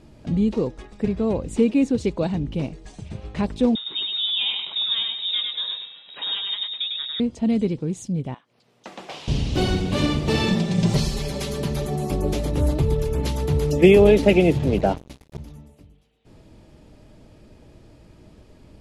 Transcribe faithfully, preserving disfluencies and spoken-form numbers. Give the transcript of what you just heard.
미국 그리고 세계 소식과 함께 각종 전해드리고 있습니다. 브이오에이 세계뉴스입니다.